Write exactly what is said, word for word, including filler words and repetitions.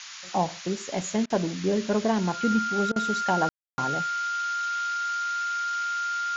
Office è senza dubbio il programma più diffuso su scala globale.